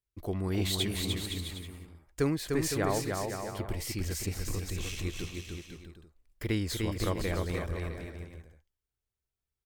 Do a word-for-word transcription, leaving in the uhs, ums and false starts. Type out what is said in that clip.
como este vídeo tão especial que precisa ser protegido. Crie sua própria lenda.